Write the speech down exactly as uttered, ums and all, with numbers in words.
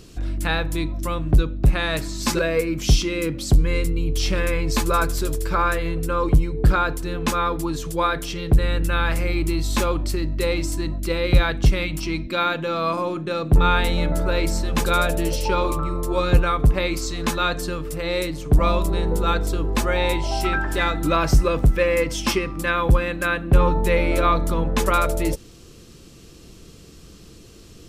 Havoc from the past, slave ships, many chains, lots of cotton. Oh, you caught them, I was watching and I hated. So today's the day I change it. Gotta hold up my in place and gotta show you what I'm pacing. Lots of heads rolling, lots of bread shipped out. Lost love feds chip now and I know they all gon' profit.